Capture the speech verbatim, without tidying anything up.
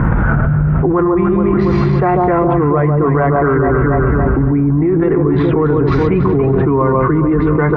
When we sat down to write the record, we knew that it was sort of a sequel to our previous record.